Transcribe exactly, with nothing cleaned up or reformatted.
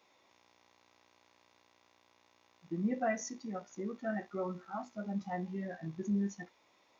The nearby city of Ceuta had grown faster than Tangier and business had